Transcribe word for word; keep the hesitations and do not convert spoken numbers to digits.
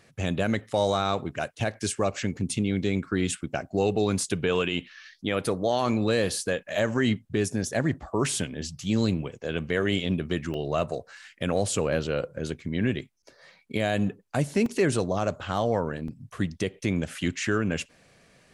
pandemic fallout. We've got tech disruption continuing to increase. We've got global instability. You know, it's a long list that every business, every person is dealing with at a very individual level, and also as a, as a community. And I think there's a lot of power in predicting the future, and there's